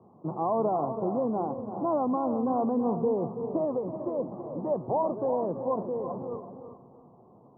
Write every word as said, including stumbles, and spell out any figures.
Ahora se llena nada más ni nada menos de C B C Deportes, porque